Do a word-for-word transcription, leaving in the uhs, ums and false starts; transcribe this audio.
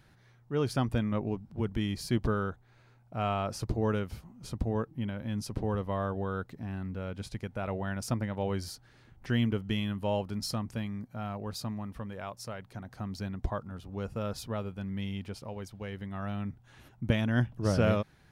really something that would would be super uh, supportive, support you know, in support of our work, and uh, just to get that awareness. Something I've always dreamed of, being involved in something uh, where someone from the outside kind of comes in and partners with us, rather than me just always waving our own banner. Right. So